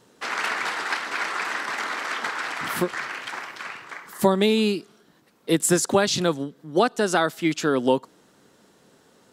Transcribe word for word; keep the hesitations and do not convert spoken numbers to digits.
For, for me, it's this question of what does our future look like?